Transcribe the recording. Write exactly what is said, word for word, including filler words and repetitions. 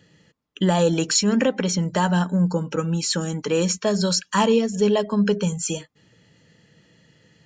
La elección representaba un compromiso entre estas dos áreas de la competencia.